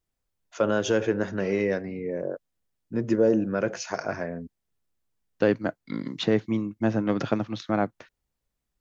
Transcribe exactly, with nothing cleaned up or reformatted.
فانا شايف ان احنا ايه يعني آه، ندي باقي المراكز حقها يعني. طيب ما- م- شايف مين مثلا لو دخلنا في نص الملعب؟